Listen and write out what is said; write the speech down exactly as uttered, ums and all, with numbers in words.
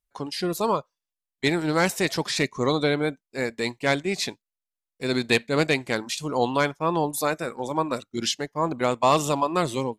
konuşuyoruz ama benim üniversiteye çok şey korona dönemine e, denk geldiği için ya da bir depreme denk gelmişti. Full online falan oldu zaten. O zamanlar görüşmek falan da biraz bazı zamanlar zor oldu.